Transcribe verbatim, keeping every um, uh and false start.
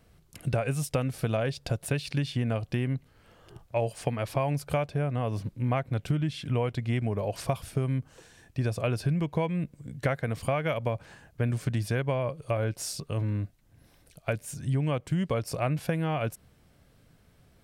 Da ist es dann vielleicht tatsächlich, je nachdem, auch vom Erfahrungsgrad her, ne, also es mag natürlich Leute geben oder auch Fachfirmen, die das alles hinbekommen, gar keine Frage, aber wenn du für dich selber als, ähm, als junger Typ, als Anfänger, als